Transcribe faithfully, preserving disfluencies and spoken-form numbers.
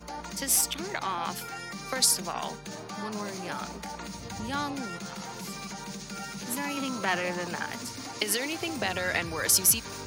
To start off, first of all, when we're young, young love. Is there anything better than that? Is there anything better and worse? You see,